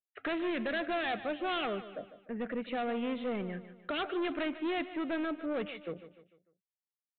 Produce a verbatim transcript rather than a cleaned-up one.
«Скажи, дорогая, пожалуйста!» – закричала ей Женя. «Как мне пройти отсюда на почту?»